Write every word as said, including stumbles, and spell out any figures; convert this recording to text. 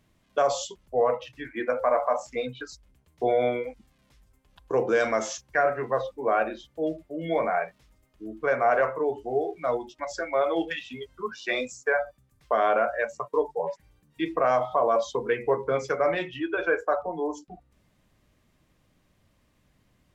dar suporte de vida para pacientes com problemas cardiovasculares ou pulmonares. O plenário aprovou, na última semana, o regime de urgência para essa proposta. E para falar sobre a importância da medida, já está conosco